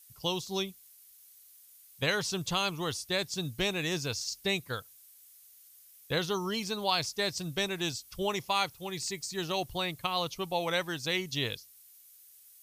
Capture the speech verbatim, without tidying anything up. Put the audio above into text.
closely, there are some times where Stetson Bennett is a stinker. There's a reason why Stetson Bennett is twenty-five, twenty-six years old playing college football, whatever his age is.